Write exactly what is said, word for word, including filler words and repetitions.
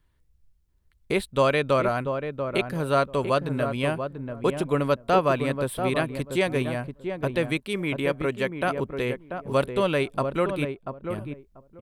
ਇਸ ਦੌਰੇ ਦੌਰਾਨ ਇੱਕ ਹਜ਼ਾਰ ਤੋਂ ਵੱਧ ਨਵੀਆਂ, ਉੱਚ ਗੁਣਵੱਤਾ ਵਾਲੀਆਂ ਤਸਵੀਰਾਂ ਖਿੱਚੀਆਂ ਗਈਆਂ ਅਤੇ ਵਿਕੀਮੀਡੀਆ ਪ੍ਰੋਜੈਕਟਾਂ ਉੱਤੇ ਵਰਤੋਂ ਲਈ ਅਪਲੋਡ ਕੀਤੀਆਂ ਗਈਆਂ।